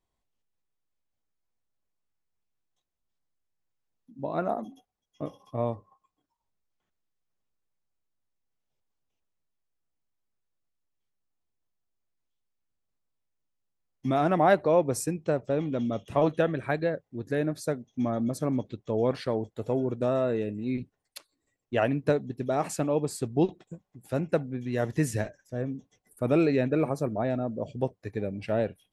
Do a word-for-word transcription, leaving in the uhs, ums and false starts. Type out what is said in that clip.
ما انا اه ما انا معاك اه، بس انت فاهم لما بتحاول تعمل حاجه وتلاقي نفسك ما مثلا ما بتتطورش، او التطور ده يعني ايه، يعني انت بتبقى احسن اه بس ببطء، فانت ب... يعني بتزهق فاهم. فده اللي يعني ده اللي حصل معايا، انا احبطت كده مش عارف.